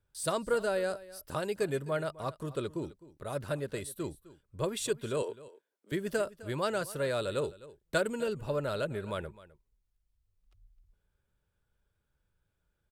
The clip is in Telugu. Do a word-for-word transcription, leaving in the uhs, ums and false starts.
సాంప్రదాయ, స్థానిక నిర్మాణ ఆకృతులకు ప్రాధాన్యత ఇస్తూ భవిష్యత్తులో వివిధ విమానాశ్రయాలలో టెర్మినల్ భవనాల నిర్మాణం